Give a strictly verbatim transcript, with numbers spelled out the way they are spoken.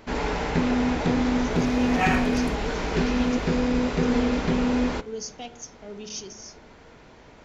Respect her wishes.